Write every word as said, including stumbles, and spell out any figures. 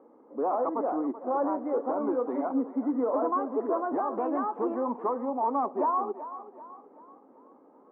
Ya kapat şu işi. Sen bilirsin ya. O zaman çık Ramazan Bey, ne yapayım? Ya benim çocuğum çocuğum onu nasıl yapsın?